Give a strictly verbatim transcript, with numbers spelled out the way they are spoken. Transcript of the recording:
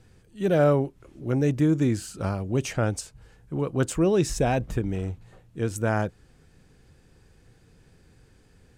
You know, when they do these uh, witch hunts, w- what's really sad to me is that